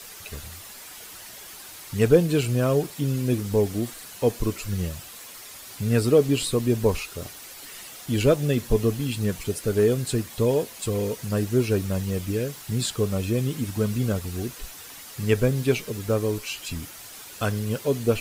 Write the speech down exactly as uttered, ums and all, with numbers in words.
Nie będziesz miał innych bogów oprócz mnie. Nie zrobisz sobie bożka i żadnej podobiznie przedstawiającej to, co najwyżej na niebie, nisko na ziemi i w głębinach wód, nie będziesz oddawał czci, ani nie oddasz